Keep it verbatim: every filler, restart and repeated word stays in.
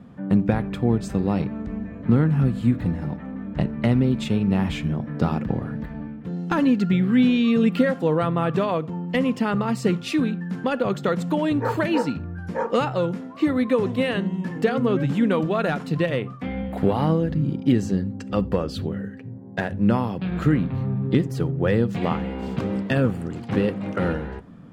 and back towards the light. Learn how you can help at m h a national dot org. I need to be really careful around my dog. Anytime I say Chewy, my dog starts going crazy. Uh-oh, here we go again. Download the You Know What app today. Quality isn't a buzzword. At Knob Creek, it's a way of life. Every bit earned.